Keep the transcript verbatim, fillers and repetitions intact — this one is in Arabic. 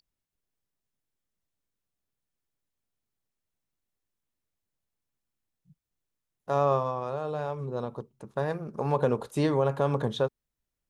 اه لا لا يا عم، ده انا كنت فاهم، هما كانوا كتير وانا كمان ما كانش.